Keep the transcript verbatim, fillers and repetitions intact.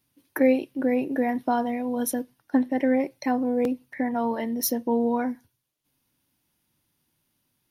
Great-great-grandfather was a Confederate cavalry colonel in the Civil War.